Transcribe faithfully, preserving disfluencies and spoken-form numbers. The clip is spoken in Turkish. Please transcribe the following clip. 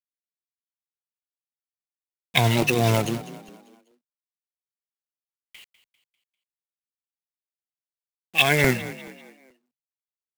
Anladım, anladım. Aynen.